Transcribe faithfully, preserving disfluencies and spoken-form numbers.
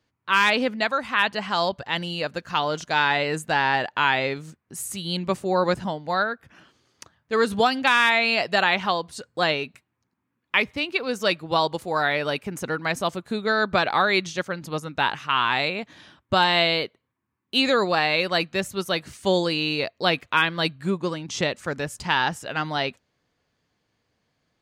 I have never had to help any of the college guys that I've seen before with homework. There was one guy that I helped, like, I think it was like well before I like considered myself a cougar, but our age difference wasn't that high. But either way, like this was like fully like I'm like Googling shit for this test. And I'm like,